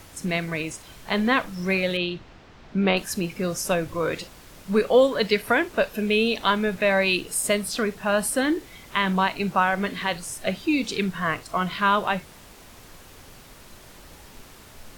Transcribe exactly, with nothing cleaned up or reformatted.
memories, and that really makes me feel so good. We all are different, but for me, I'm a very sensory person, and my environment has a huge impact on how I